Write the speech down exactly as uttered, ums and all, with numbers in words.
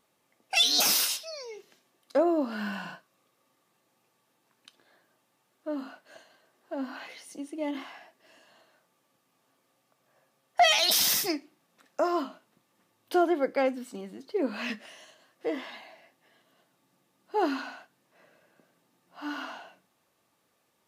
Oh. Oh. Oh, I just sneeze again. Oh. It's all different kinds of sneezes, too. Oh.